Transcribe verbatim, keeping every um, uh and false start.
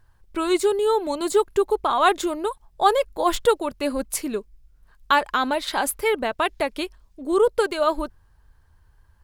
প্রয়োজনীয় মনোযোগটুকু পাওয়ার জন্য অনেক কষ্ট করতে হচ্ছিল আর আমার স্বাস্থ্যের ব্যাপারটাকে গুরুত্ব দেওয়া হচ্ছিল না।